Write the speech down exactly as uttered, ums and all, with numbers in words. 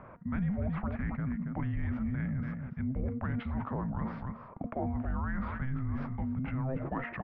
Many votes were taken by yeas and nays in both branches of Congress upon the various phases of the general question.